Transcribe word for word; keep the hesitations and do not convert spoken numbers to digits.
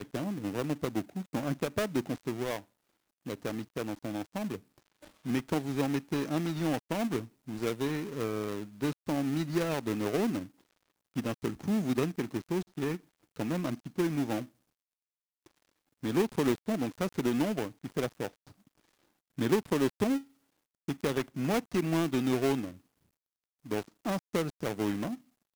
chacun, donc vraiment pas beaucoup, sont incapables de concevoir la thermica dans son ensemble. Mais quand vous en mettez un million ensemble, vous avez euh, deux cents milliards de neurones qui d'un seul coup vous donnent quelque chose qui est quand même un petit peu émouvant. Mais l'autre leçon, donc ça c'est le nombre qui fait la force. Mais l'autre leçon, c'est qu'avec moitié moins de neurones dans un seul cerveau humain,